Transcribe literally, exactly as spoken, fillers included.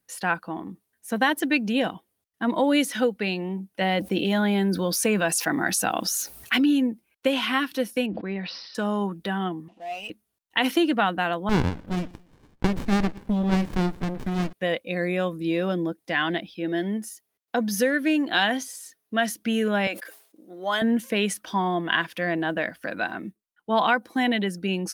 Stockholm. So that's a big deal. I'm always hoping that the aliens will save us from ourselves. I mean, they have to think we are so dumb, right? I think about that a lot. Like, I've got to pull myself into like the aerial view and look down at humans. Observing us must be like one face palm after another for them. While our planet is being